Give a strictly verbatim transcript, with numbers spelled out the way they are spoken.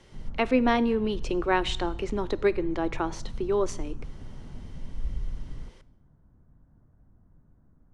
Every man you meet in Graustark is not a brigand, I trust, for your sake.